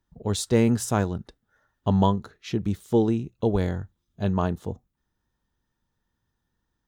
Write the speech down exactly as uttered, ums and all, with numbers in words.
or staying silent, a monk should be fully aware and mindful.